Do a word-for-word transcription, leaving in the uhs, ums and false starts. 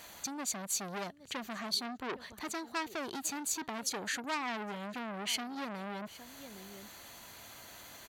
金的小企业，政府还宣布，它将花费一千七百九十万澳元用于商业能源。